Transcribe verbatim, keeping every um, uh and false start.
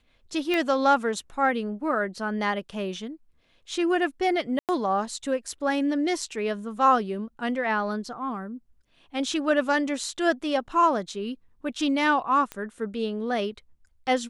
To hear the lover's parting words on that occasion, she would have been at no loss to explain the mystery of the volume under Alan's arm, and she would have understood the apology which he now offered for being late as